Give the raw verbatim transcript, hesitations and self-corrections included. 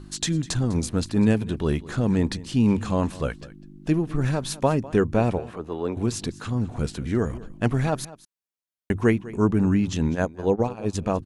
two tongues must inevitably come into keen conflict. They will perhaps fight their battle for the linguistic conquest of Europe, and perhaps a great urban region that will arise about